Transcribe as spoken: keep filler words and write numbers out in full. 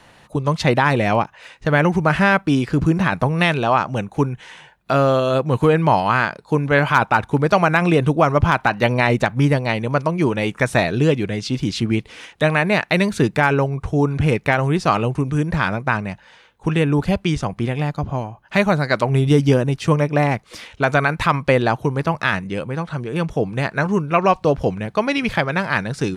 คุณต้องใช้ได้แล้วอ่ะใช่ไหมลงทุนมาห้าปีคือพื้นฐานต้องแน่นแล้วอ่ะเหมือนคุณเออเหมือนคุณเป็นหมออ่ะคุณไปผ่าตัดคุณไม่ต้องมานั่งเรียนทุกวันว่าผ่าตัดยังไงจับมีดยังไงเนี่ยมันต้องอยู่ในกระแสเลือดอยู่ในชีวิตชีวิตดังนั้นเนี่ยไอ้หนังสือการลงทุนเพจการลงทุนที่สอนลงทุนพื้นฐานต่างๆเนี่ยคุณเรียนรู้แค่ปีสองปีแรกๆก็พอให้ความสำคัญตรงนี้เยอะๆในช่วงแรกๆหลังจากนั้นทำเป็นแล้วคุณไม่ต้องอ่านเยอะไม่ต้องทำเยอะอย่างผมเนี่ยนักลงทุนรอบๆตัวผมเนี่ยก็ไม่ได้มีใครมานั่งอ่านหนังสือ